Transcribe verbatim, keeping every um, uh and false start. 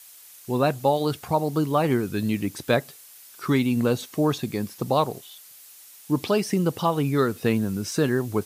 Well, that ball is probably lighter than you'd expect, creating less force against the bottles. Replacing the polyurethane in the center with